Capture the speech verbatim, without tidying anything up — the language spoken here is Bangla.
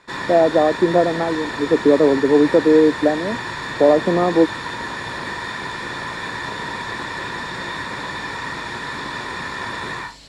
যাওয়ার চিন্তাটা নাই, সত্যি কথা বলতে ভবিষ্যতে প্ল্যানে পড়াশোনা